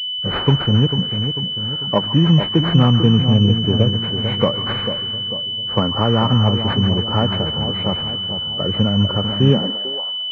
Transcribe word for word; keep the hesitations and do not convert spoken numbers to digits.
Es funktioniert nicht. Auf diesen Spitznamen bin ich nämlich direkt stolz. Vor ein paar Jahren habe ich es in die Lokalzeitung geschafft, weil ich in einem Café